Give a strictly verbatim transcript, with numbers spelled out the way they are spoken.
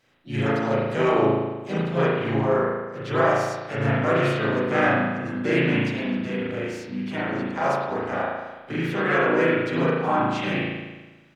You have to like go input your address and then register with them, and then they maintain the database, and you can't really passport that. But you figured out a way to do it on chain.